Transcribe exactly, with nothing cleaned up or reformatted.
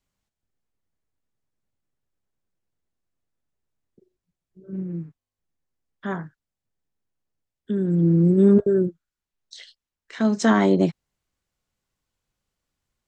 อืมค่ะอืมเข้าใจเลย